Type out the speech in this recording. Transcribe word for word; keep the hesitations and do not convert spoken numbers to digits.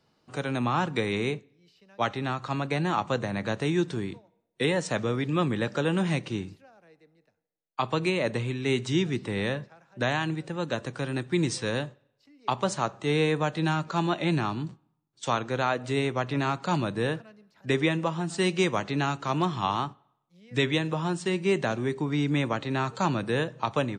කරන මාර්ගයේ වටිනාකම ගැන අප දැනගත යුතුයි. එය සැබවින්ම මිල කළ නොහැකි. අපගේ ඇදහිල්ලේ ජීවිතය දයාන්විතව ගත කරන පිණිස අප සත්‍යයේ වටිනාකම එනම් ස්වර්ග රාජ්‍යයේ වටිනාකමද දෙවියන් වහන්සේගේ වටිනාකම හා දෙවියන් වහන්සේගේ දරුවෙකු වීමේ වටිනාකමද අප